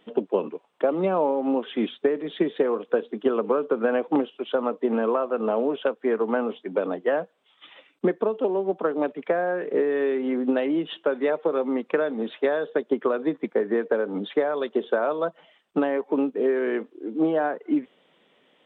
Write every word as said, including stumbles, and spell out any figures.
του πόντου. Καμιά όμως υστέρηση σε εορταστική λαμπρότητα δεν έχουμε στους ανά την Ελλάδα ναούς αφιερωμένους στην Παναγιά. Με πρώτο λόγο πραγματικά ε, οι ναοί στα διάφορα μικρά νησιά, στα κυκλαδίτικα ιδιαίτερα νησιά, αλλά και σε άλλα, να έχουν ε, μια